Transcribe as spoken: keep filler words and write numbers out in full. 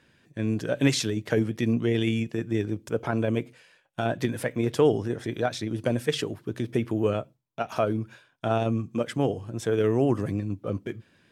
And uh, initially, COVID didn't really, the the, the pandemic uh, didn't affect me at all. It, actually, it was beneficial because people were at home um, much more. And so they were ordering and, and